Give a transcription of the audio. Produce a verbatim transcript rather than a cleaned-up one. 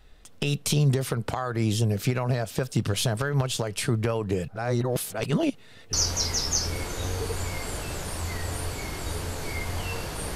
eighteen different parties, and if you don't have fifty percent, very much like Trudeau did. I don't